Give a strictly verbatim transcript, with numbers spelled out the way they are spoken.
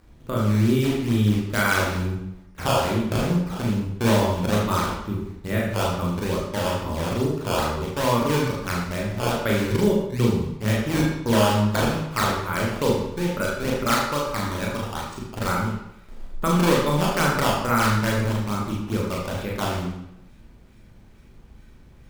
ตอนนี้มีการขายน้ำมันปลอมระบาดอยู่และกองตำรวจปทรู้ข่าวก็ร่วมกับทางแบงก์ไปรวบหนุ่มและที่ปลอมแบงก์ขายขายตกด้วยประเทศรัฐก็ทำแล้วประมาณสิบครั้งตำรวจกองบังคับการปราบปรามการกระทำความผิดเกี่ยวกับอาชญากรรม